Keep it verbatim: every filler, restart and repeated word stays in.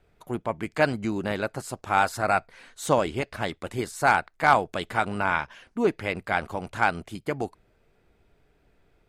รีพับลิกันอยู่ในรัฐสภาสหรัฐซอยเฮ็ดให้ประเทศชาติก้าวไปข้างหน้าด้วยแผนการของท่านที่จะบก